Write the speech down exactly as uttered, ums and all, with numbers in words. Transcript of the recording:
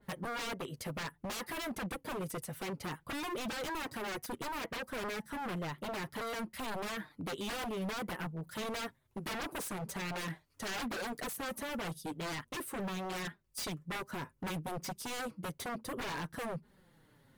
haɗuwa da ita ba. Na karanta dukkan littattafanta. Kullum idan ina karatu ina ɗaukar na kammala, ina kallon kaina da iyalina da abokaina da makusantana tare da 'yan ƙasa ta baki ɗaya. Ifunanya Chikboka mai bincike da tuntuɓa akan